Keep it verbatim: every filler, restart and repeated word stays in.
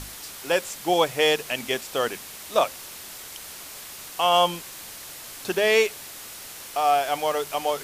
let's go ahead and get started. Look, um, today uh, I'm gonna I'm gonna